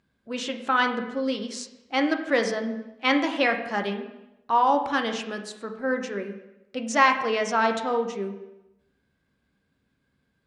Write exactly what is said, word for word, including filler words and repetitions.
We should find the police and the prison and the haircutting all punishments for perjury, exactly as I told you.